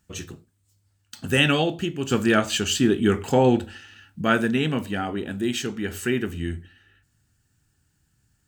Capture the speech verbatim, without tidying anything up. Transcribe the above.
logical. Then all peoples of the earth shall see that you are called by the name of Yahweh, and they shall be afraid of you.